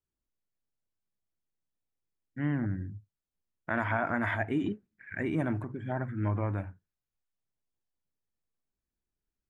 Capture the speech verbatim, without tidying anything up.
امم انا ح... انا حقيقي حقيقي انا ما كنتش اعرف الموضوع ده.